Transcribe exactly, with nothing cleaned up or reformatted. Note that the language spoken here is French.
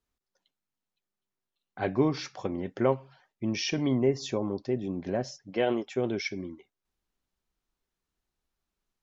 À gauche premier plan, une cheminée surmontée d'une glace, garniture de cheminée.